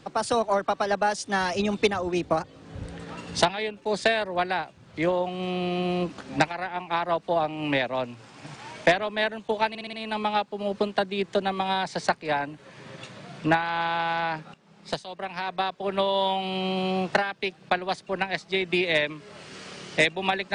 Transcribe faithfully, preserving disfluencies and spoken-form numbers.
Papasok or papalabas na inyong pinauwi po? Sa ngayon po sir, wala. Yung nakaraang araw po ang meron. Pero meron po kanina ng mga pumupunta dito ng mga sasakyan na sa sobrang haba po nung traffic paluwas po ng S J D M, eh bumalik na